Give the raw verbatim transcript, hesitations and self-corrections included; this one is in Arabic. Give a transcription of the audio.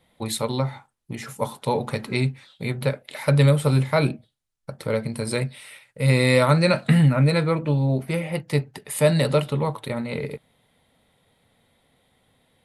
ويصلح ويشوف أخطائه كانت إيه، ويبدأ لحد ما يوصل للحل. خدت بالك أنت إزاي؟ إيه عندنا عندنا برضو في حتة فن إدارة الوقت يعني.